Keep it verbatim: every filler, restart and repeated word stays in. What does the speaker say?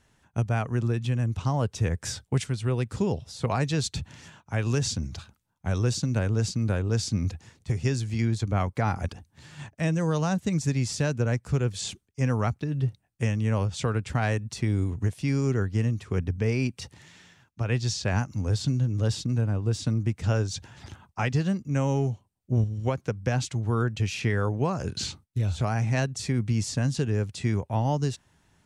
about religion and politics, which was really cool. So I just, I listened. I listened, I listened, I listened to his views about God. And there were a lot of things that he said that I could have interrupted and, you know, sort of tried to refute or get into a debate. But I just sat and listened and listened and I listened because I didn't know what the best word to share was. Yeah. So I had to be sensitive to all this